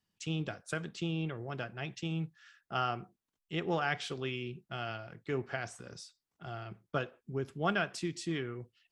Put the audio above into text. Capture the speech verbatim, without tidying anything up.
one point seventeen or one point nineteen, um, it will actually uh, go past this. Uh, but with one point twenty-two,